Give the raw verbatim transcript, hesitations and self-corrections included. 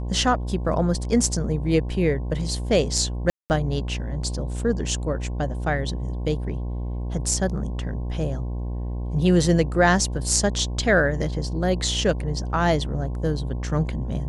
The shopkeeper almost instantly reappeared, but his face, red by nature and still further scorched by the fires of his bakery, had suddenly turned pale, and he was in the grasp of such terror that his legs shook and his eyes were like those of a drunken man.